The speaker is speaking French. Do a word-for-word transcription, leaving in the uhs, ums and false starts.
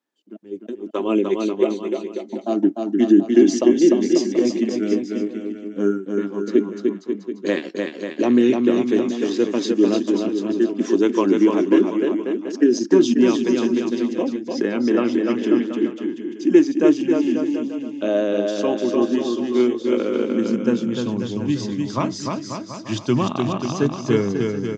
Notamment les Mexicains, on parle de plus de deux cent mille Mexicains qui veulent rentrer. L'Amérique, en fait, je ne sais pas si Donald Trump, il faudrait qu'on le lui rappelle. Parce que les États-Unis, en fait, c'est un mélange. Si les États-Unis sont aujourd'hui, les États-Unis sont aujourd'hui, c'est grâce justement à cette